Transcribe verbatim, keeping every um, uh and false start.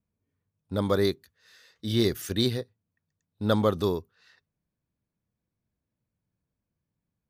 Number ایک، یہ free ہے۔ نمبر دو،